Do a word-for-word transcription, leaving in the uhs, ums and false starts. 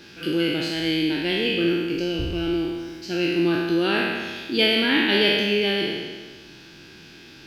que puede pasar en la calle, bueno, que todos podamos saber cómo actuar. Y además hay actividades